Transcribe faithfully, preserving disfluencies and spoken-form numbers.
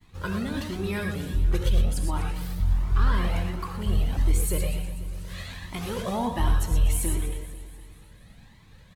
I'm not merely the king's wife. I am the queen of this city. And you'll all bow to me soon.